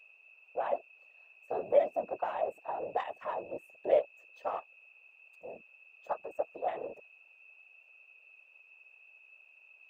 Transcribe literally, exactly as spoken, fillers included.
right? So very simple, guys. Um, that's how you split, chop, chop this off the end.